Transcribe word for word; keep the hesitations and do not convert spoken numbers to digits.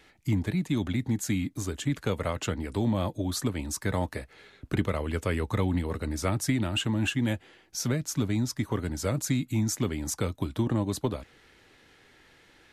in tretji obletnici začetka vračanja doma v slovenske roke. Pripravljata jo krovni organizaciji naše manjšine, Svet slovenskih organizacij in Slovenska kulturno gospodarstva.